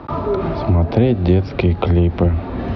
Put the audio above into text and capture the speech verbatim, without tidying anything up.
смотреть детские клипы